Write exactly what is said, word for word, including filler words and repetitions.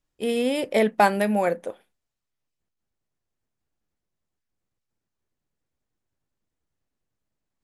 y el pan de muerto.